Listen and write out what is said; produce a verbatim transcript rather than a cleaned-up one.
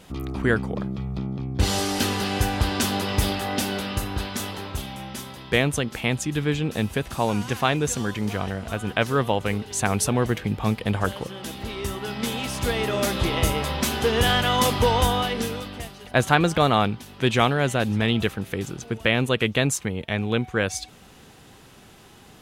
Queercore. Bands like Pansy Division and Fifth Column define this emerging genre as an ever-evolving sound somewhere between punk and hardcore. As time has gone on, the genre has had many different phases, with bands like Against Me and Limp Wrist